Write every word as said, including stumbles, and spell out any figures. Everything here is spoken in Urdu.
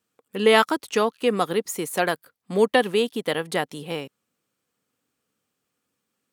لیاقت چوک کے مغرب سے سڑک موٹر وے کی طرف جاتی ہے۔